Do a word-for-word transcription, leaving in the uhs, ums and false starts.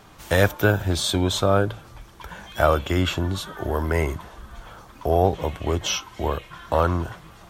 After his suicide, allegations were made, all of which were